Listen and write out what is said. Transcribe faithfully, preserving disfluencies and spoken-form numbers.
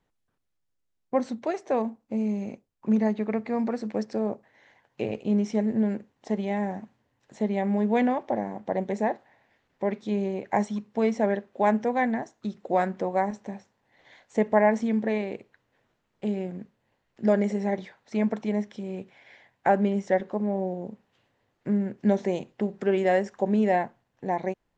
Por supuesto, eh, mira, yo creo que un presupuesto eh, inicial no- sería, sería muy bueno para, para empezar, porque así puedes saber cuánto ganas y cuánto gastas. Separar siempre eh, lo necesario. Siempre tienes que administrar como, mm, no sé, tu prioridad es comida, la renta.